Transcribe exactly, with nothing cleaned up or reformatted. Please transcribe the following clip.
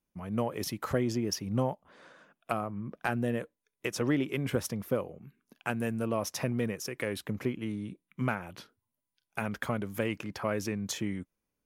Am I not? Is he crazy? Is he not? Um, and then it, it's a really interesting film. And then the last ten minutes, it goes completely mad and kind of vaguely ties into